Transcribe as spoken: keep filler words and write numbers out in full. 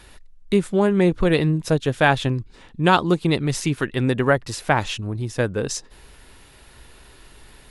if one may put it in such a fashion, not looking at Miss Seyffert in the directest fashion when he said this.